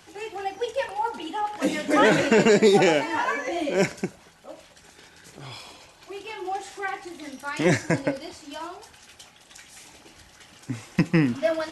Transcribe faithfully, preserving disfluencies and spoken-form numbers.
Like, when, like, we get more beat up when you're talking. Yeah. We get more scratches and bites when you're this young than when